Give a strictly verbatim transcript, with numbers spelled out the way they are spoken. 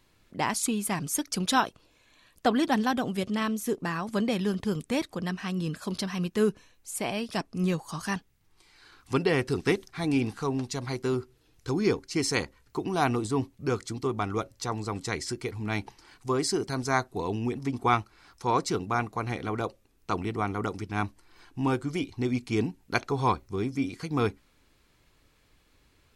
đã suy giảm sức chống chọi. Tổng Liên đoàn Lao động Việt Nam dự báo vấn đề lương thưởng Tết của năm hai nghìn không trăm hai mươi tư sẽ gặp nhiều khó khăn. Vấn đề thưởng Tết hai nghìn không trăm hai mươi tư, thấu hiểu, chia sẻ cũng là nội dung được chúng tôi bàn luận trong dòng chảy sự kiện hôm nay với sự tham gia của ông Nguyễn Vinh Quang, Phó trưởng Ban Quan hệ Lao động, Tổng Liên đoàn Lao động Việt Nam. Mời quý vị nêu ý kiến, đặt câu hỏi với vị khách mời.